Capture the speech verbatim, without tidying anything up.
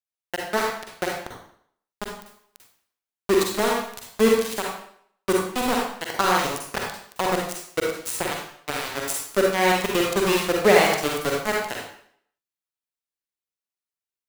But now to get to the bread.